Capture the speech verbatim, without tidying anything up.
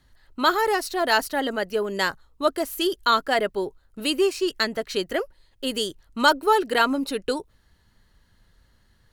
మహారాష్ట్ర రాష్ట్రాల మధ్య ఉన్న ఒక సి ఆకారపు విదేశీ అంతఃక్షేత్రం, ఇది మగ్వాల్ గ్రామం చుట్టూ